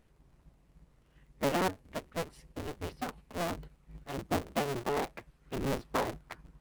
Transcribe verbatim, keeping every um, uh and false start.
He had the Prince in a piece of cloth and put them back in his bag.